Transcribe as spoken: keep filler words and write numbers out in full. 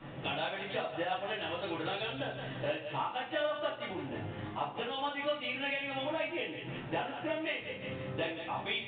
කඩාවැදිච්ච අධ්‍යාපනය නැවත ගොඩනගන්න සාකච්ඡාවක්වත් තිබුණේ නැහැ. අත්නෝමතිකව තීරණ ගැනීම පමණයි තියෙන්නේ. ජනස්ක්‍රමයේ දැන් අපි